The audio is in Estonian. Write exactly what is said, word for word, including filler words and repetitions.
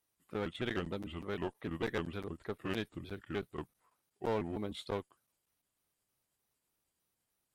Ta üks erikandamisel veel okkedu tegemisel, vaid ka broneerimisel kirjutab All Women's Talk.